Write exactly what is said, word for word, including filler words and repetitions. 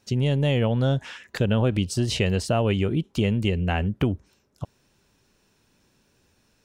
今天的内容呢，可能会比之前的稍微有一点点难度。